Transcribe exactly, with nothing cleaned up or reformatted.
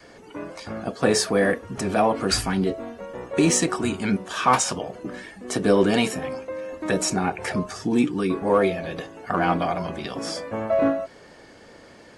a place where developers find it basically impossible to build anything that's not completely oriented around automobiles.